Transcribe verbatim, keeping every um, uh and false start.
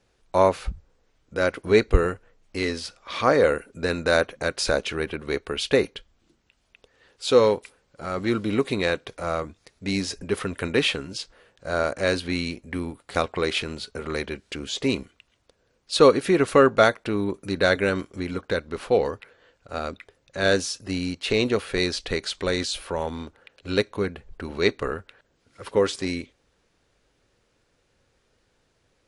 of that vapor is higher than that at saturated vapor state. So uh, we will be looking at uh, these different conditions uh, as we do calculations related to steam. So if you refer back to the diagram we looked at before, uh, as the change of phase takes place from liquid to vapor, of course the